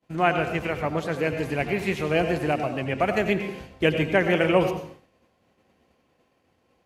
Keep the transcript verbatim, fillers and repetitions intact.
más las cifras famosas de antes de la crisis o de antes de la pandemia. Parece, en fin, que el tic-tac del reloj